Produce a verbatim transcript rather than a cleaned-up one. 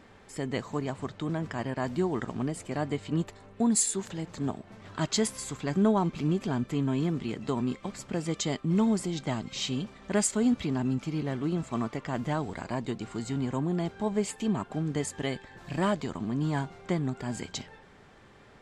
de Horia Furtună, în care radioul românesc era definit un suflet nou. Acest suflet nou a împlinit la întâi noiembrie două mii optsprezece nouăzeci de ani și, răsfoind prin amintirile lui în fonoteca de aur a radiodifuziunii române, povestim acum despre Radio România de nota zece.